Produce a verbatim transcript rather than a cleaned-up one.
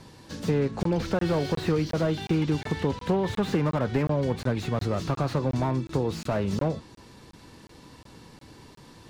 えー、このふたりがお越しをいただいていることと、そして今から電話をおつなぎしますが、高砂万灯祭の